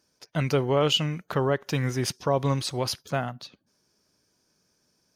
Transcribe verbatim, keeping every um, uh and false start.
And a version correcting these problems was planned.